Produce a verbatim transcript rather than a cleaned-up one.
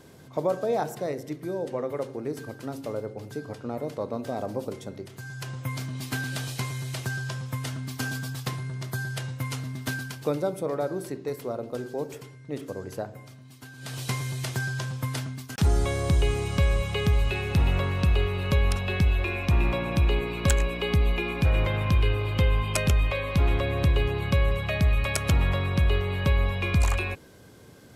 खबर पाई आस्का एसडीपीओ और बड़गड़ पुलिस घटनास्थल में पहुंची घटनार तदंत आरंभ कर। Ganjam सोरडारू Sitesh वारंक report, news for Odisha.